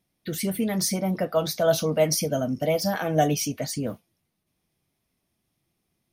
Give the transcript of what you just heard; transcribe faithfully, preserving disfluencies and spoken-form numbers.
Dotació financera en què consta la solvència de l'empresa en la licitació.